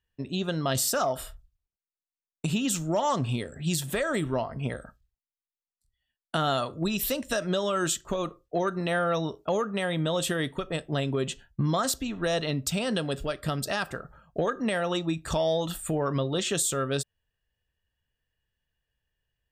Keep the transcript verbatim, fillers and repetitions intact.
and even myself, he's wrong here. He's very wrong here. Uh, we think that Miller's, quote, ordinary, ordinary military equipment language must be read in tandem with what comes after. Ordinarily, we called for militia service